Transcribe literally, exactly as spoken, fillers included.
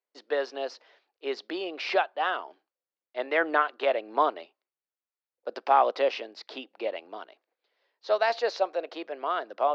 business is being shut down, and they're not getting money, but the politicians keep getting money. So that's just something to keep in mind. The